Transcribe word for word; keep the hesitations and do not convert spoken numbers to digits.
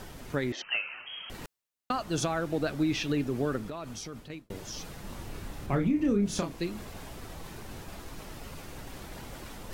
Praise. It's not desirable that we should leave the Word of God and serve tables. Are you doing something